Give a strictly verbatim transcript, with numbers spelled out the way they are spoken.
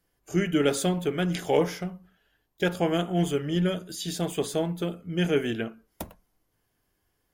Rue de la Sente Manicroche, quatre-vingt-onze mille six cent soixante Méréville